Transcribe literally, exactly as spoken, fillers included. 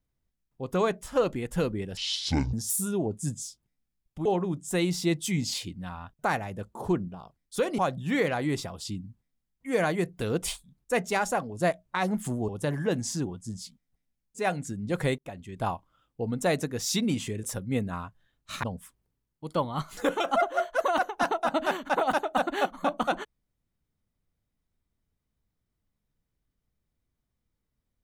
我都会特别特别的审思我自己，不落入这一些剧情啊带来的困扰。所以你越来越小心，越来越得体，再加上我在安抚我，我在认识我自己，这样子你就可以感觉到我们在这个心理学的层面啊，我懂啊。